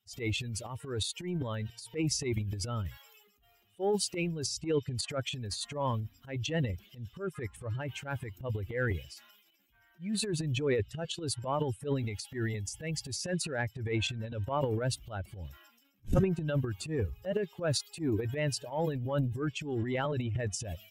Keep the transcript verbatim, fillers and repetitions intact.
stations offer a streamlined, space-saving design. Full stainless steel construction is strong, hygienic, and perfect for high-traffic public areas. Users enjoy a touchless bottle filling experience thanks to sensor activation and a bottle rest platform. Coming to number two, Meta Quest two Advanced All-in-One Virtual Reality Headset.